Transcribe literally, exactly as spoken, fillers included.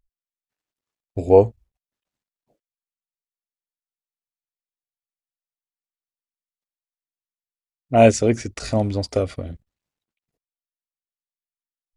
Pourquoi? Ouais, c'est vrai que c'est très ambiance taf, ouais.